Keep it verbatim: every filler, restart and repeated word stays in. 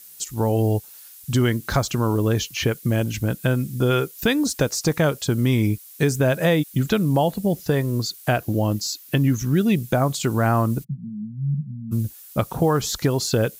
role doing customer relationship management. And the things that stick out to me is that, A, you've done multiple things at once and you've really bounced around a core skill set